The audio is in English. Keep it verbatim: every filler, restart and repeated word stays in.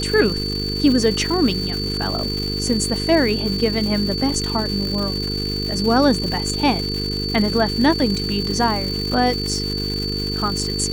truth, he was a charming young fellow, since the fairy had given him the best heart in the world, as well as the best head, and had left nothing to be desired but Constance.